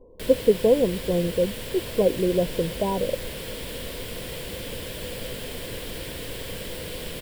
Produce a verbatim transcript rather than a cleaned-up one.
Mister Graham's language was slightly less emphatic.